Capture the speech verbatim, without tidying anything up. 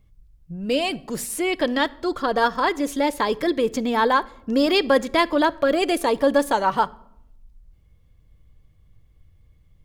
में गुस्से कन्नै धुखा दा हा जिसलै साइकल बेचने आह्‌ला मेरे बजटै कोला परे दे साइकल दस्सा दा हा।